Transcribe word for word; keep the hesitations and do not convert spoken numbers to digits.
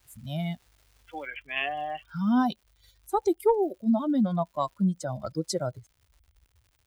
ですね。そうですね。はい。さて今日この雨の中、くにちゃんはどちらですか？